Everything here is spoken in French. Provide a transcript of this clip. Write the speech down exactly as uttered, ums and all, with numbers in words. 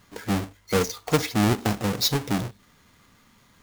pu être confiné à un champignon.